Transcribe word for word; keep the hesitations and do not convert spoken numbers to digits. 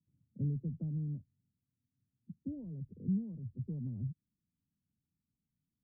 Eli tota niin, puolet nuorista suomalaisista